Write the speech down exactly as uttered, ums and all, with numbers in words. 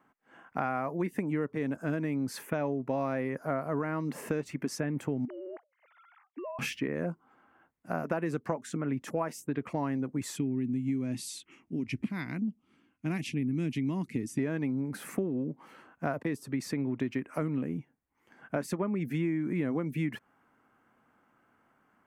Uh, we think European earnings fell by uh, around thirty percent or more last year. Uh, that is approximately twice the decline that we saw in the U S or Japan. And actually in emerging markets, the earnings fall uh, appears to be single digit only. Uh, so when we view, you know, when viewed